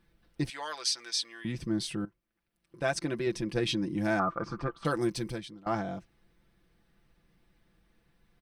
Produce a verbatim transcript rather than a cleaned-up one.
if you are listening to this and you're a youth minister, that's going to be a temptation that you have. It's a t- certainly a temptation that I have.